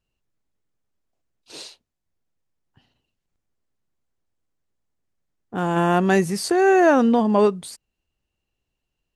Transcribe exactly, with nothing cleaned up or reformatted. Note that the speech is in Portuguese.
Ah, mas isso é normal.